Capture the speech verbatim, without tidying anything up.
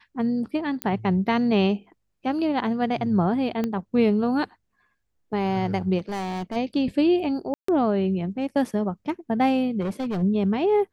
Anh khiến anh phải cạnh tranh nè, giống như là anh qua đây anh mở thì anh độc quyền luôn á. Và đặc À, biệt là cái chi phí ăn uống rồi những cái cơ sở vật chất ở đây để xây dựng nhà máy á,